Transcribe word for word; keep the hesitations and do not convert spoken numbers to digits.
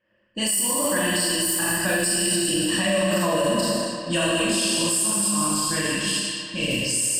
Their smaller branches are coated in pale coloured, yellowish or sometimes reddish hairs.